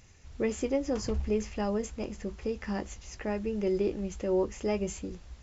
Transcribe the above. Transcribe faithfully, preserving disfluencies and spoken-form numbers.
residents also placed flowers next to placards describing the late Mister Wok's legacy